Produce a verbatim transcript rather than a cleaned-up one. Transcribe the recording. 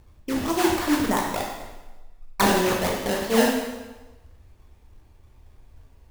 You haven't come to that yet. I don't know if I so too.